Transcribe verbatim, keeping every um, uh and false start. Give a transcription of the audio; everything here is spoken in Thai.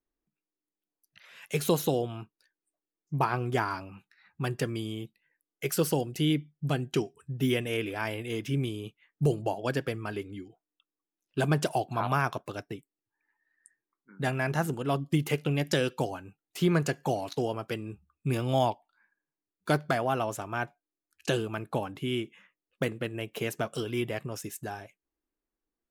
เอ็กโซโซมบางอย่างมันจะมีเอ็กโซโซมที่บรรจุ ดี เอ็น เอ หรือ อาร์ เอ็น เอ ที่มีบ่งบอกว่าจะเป็นมะเร็งอยู่แล้วมันจะออกมามากกว่าปกติดังนั้นถ้าสมมติเราดีเทคตรงนี้เจอก่อนที่มันจะก่อตัวมาเป็นเนื้องอกก็แปลว่าเราสามารถเจอมันก่อนที่เป็นเป็นในเคสแบบ early diagnosis ได้